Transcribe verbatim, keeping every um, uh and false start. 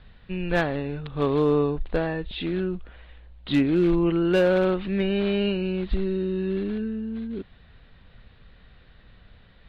And I hope that you do love me too.